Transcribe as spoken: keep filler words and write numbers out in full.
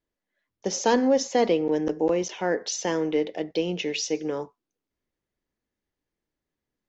The sun was setting when the boy's heart sounded a danger signal.